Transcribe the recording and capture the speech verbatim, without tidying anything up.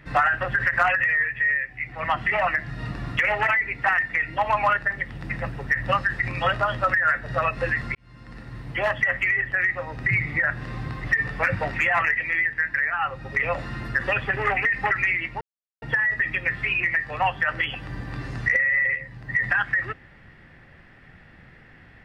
para entonces sacar eh, eh, informaciones. Yo le voy a invitar que no me molesten mi justicia, porque entonces si me molestan esa vida, la cosa va a ser difícil. Yo si aquí hubiese habido justicia, si fuera confiable, yo me hubiese entregado, porque yo estoy seguro mil por mil, y mucha gente que me sigue y me conoce a mí, eh, está seguro